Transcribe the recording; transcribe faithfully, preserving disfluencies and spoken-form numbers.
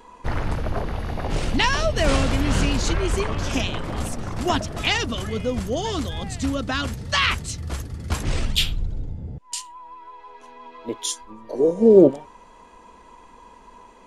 Now their organization is in chaos. Whatever would the warlords do about that? Let's go.